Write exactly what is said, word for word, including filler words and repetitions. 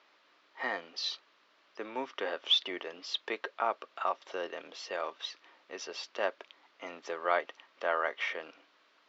Hence, the move to have students pick up after themselves is a step in the right direction.